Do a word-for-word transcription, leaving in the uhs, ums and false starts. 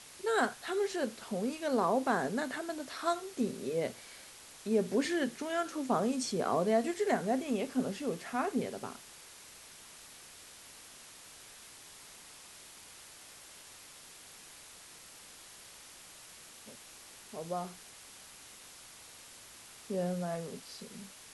那他们是同一个老板，那他们的汤底也不是中央厨房一起熬的呀，就这两家店也可能是有差别的吧？好吧，原来如此。